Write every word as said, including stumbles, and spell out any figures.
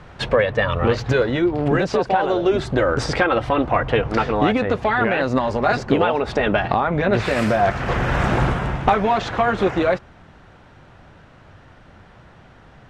spray it down, right? Let's do it. You rinse off all the loose dirt. This is kind of the fun part, too. I'm not going to lie to you. You get the fireman's nozzle. That's cool. You might want to stand back. I'm going to stand back. I've washed cars with you. I